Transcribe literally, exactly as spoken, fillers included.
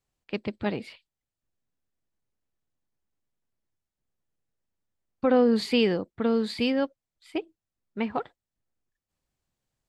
¿Qué te parece? Producido, producido, ¿sí? ¿Mejor?